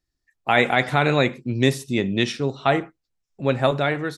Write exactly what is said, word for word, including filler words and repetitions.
I I kind of like missed the initial hype when Helldivers